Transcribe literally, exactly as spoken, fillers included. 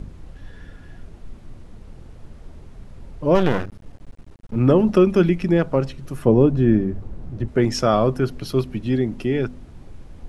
Olha, não tanto ali que nem a parte que tu falou de, de pensar alto e as pessoas pedirem que